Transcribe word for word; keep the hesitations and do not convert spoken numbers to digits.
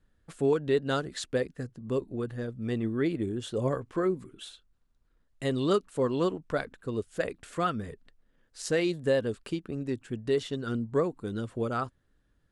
Ford did not expect that the book would have many readers or approvers, and looked for little practical effect from it, save that of keeping the tradition unbroken of what I